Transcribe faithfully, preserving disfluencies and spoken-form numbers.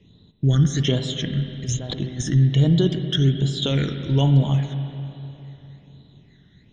One suggestion is that it is intended to bestow long life.